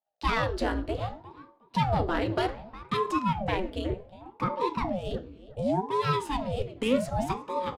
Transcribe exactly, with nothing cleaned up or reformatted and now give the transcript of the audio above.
کیا آپ جانتے ہیں کہ موبائل پر انٹرنیٹ بینکنگ کبھی کبھی یو پی آئی سے بھی تیز ہو سکتی ہے؟